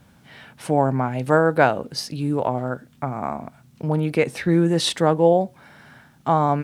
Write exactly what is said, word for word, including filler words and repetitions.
For my Virgos, you are, uh, when you get through this struggle, um,